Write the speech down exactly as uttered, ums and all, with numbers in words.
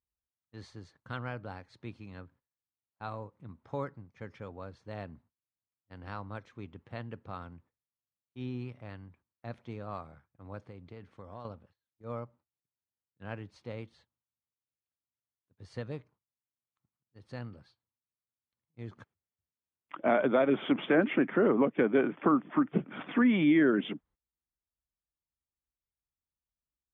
This is Conrad Black speaking of how important Churchill was then and how much we depend upon he and F D R and what they did for all of us. Europe, United States, the Pacific, it's endless. Here's uh, that is substantially true. Look, uh, the, for, for three years,